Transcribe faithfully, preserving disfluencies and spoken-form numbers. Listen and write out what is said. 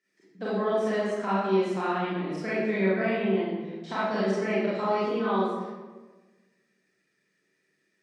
The world says coffee is fine, and it's great for your brain, and chocolate is great, the polyphenols